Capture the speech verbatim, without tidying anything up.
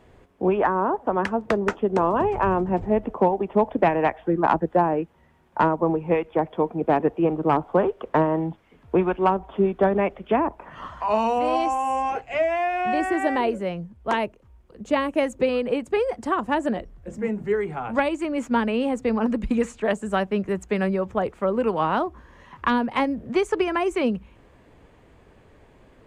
We are. So my husband Richard and I um, have heard the call. We talked about it actually the other day uh, when we heard Jack talking about it at the end of last week, and we would love to donate to Jack. Oh, this, this is amazing. Like, Jack has been, it's been tough, hasn't it? It's been very hard. Raising this money has been one of the biggest stresses I think that's been on your plate for a little while. Um, and this will be amazing.